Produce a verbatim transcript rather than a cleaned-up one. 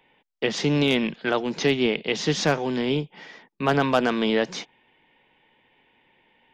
Ezin nien laguntzaile ezezagunei banan-banan idatzi.